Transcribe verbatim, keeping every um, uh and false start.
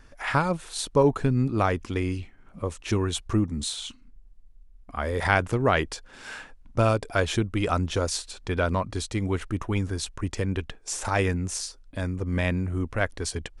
have spoken lightly of jurisprudence. I had the right, but I should be unjust did I not distinguish between this pretended science and the men who practice it.